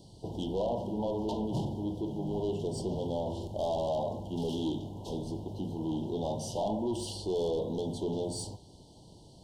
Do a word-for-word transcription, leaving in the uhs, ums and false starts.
Motiva primarul Municipului Târgu Mureș, de asemenea a primăriei executivului în ansamblu. Să menționez